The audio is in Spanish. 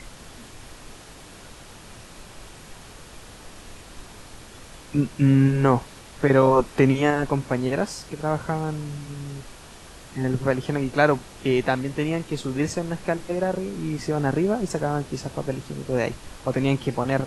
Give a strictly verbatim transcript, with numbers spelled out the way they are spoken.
N- No, pero tenía compañeras que trabajaban en el papel higiénico y claro, eh, también tenían que subirse a una escalera arri- y se iban arriba y sacaban quizás papel higiénico de ahí. O tenían que poner